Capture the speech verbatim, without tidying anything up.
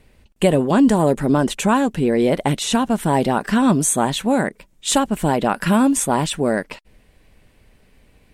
Get a one dollar per month trial period at shopify.com slash work. Shopify.com slash work.